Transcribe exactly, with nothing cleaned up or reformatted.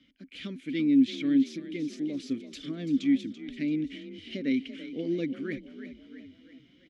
A comforting insurance against loss of time due to pain, headache, or la grippe.